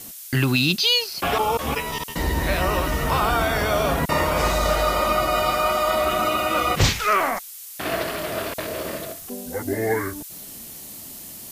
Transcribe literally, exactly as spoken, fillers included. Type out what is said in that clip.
Luigi's? Hellfire! My boy.